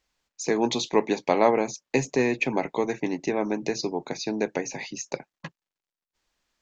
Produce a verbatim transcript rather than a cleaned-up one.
Según sus propias palabras, este hecho marcó definitivamente su vocación de paisajista.